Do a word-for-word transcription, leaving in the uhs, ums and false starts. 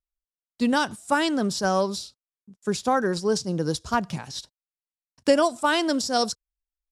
do not find themselves, for starters, listening to this podcast. They don't find themselves